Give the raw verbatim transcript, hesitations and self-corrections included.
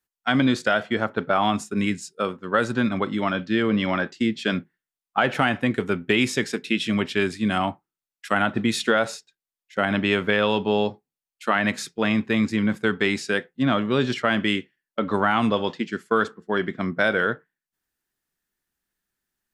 I'm a new staff. You have to balance the needs of the resident and what you want to do and you want to teach. And I try and think of the basics of teaching, which is, you know, try not to be stressed, trying to be available, try and explain things, even if they're basic, you know, really just try and be a ground level teacher first before you become better.